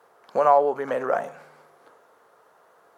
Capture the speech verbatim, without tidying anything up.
when all will be made right.